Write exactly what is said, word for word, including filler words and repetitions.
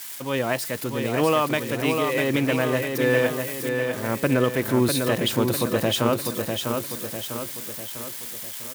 Ja, ezt kell tudni még róla, meg pedig minden mellett Penélope Cruz terhes volt a forgatás alatt.